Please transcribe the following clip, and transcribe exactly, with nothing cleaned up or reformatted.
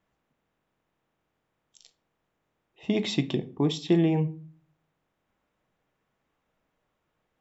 фиксики пластилин